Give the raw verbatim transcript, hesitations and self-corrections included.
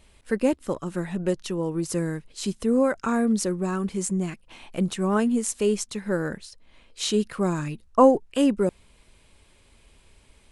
Forgetful of her habitual reserve, she threw her arms around his neck, and drawing his face to hers, she cried, "Oh, Abram!"